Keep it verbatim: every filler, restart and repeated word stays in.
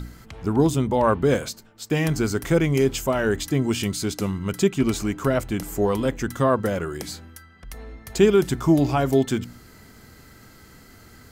The Rosenbauer Best stands as a cutting-edge fire extinguishing system meticulously crafted for electric car batteries. Tailored to cool high-voltage